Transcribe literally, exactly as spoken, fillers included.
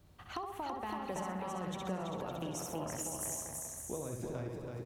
How far back does our knowledge go of these forests? Well, I, th- I, th- I